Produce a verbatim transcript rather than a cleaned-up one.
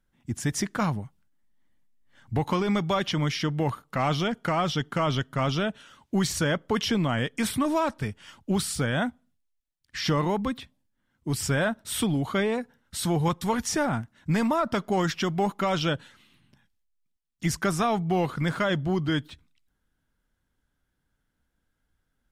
І це цікаво. Бо коли ми бачимо, що Бог каже, каже, каже, каже, усе починає існувати. Усе, що робить? Усе слухає свого Творця. Нема такого, що Бог каже, і сказав Бог, нехай будуть